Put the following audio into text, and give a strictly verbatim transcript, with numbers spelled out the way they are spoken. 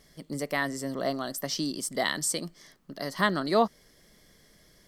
niin se käänsi sen sulle englanniksi, että she is dancing. Mutta jos hän on jo